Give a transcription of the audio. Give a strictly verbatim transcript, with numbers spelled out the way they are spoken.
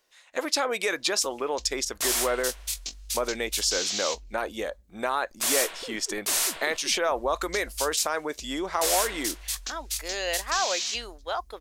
Every time we get a, just a little taste of good weather, Mother Nature says, no, not yet. Not yet, Houston. And Trishelle, welcome in. First time with you. How are you? I'm good. How are you? Welcome